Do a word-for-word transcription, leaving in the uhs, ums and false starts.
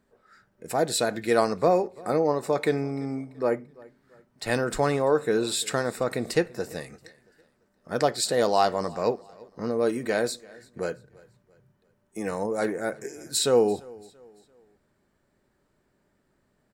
If I decide to get on a boat, I don't want to fucking, like, ten or twenty orcas trying to fucking tip the thing. I'd like to stay alive on a boat. I don't know about you guys, but, you know, I, I so...